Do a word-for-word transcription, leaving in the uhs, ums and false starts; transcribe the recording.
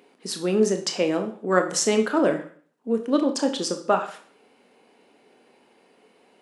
His wings and tail were of the same color, with little touches of buff.